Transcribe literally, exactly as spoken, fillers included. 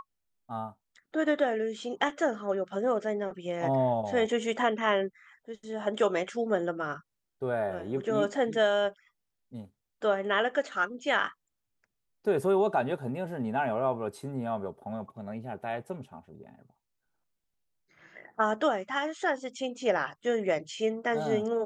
啊？对对对，旅行，啊，正好有朋友在那边，所以哦，就去探探，就是很久没出门了嘛，对，对，一我就一一，趁着，嗯，对，拿了个长假，对，所以我感觉肯定是你那儿有，要不有亲戚，要不有朋友，不可能一下待这么长时间，是吧？啊，对，他算是亲戚啦，就是远亲，但是因嗯为